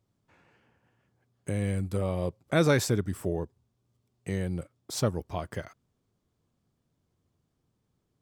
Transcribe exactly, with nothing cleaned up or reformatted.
And uh, as I said it before in several podcasts,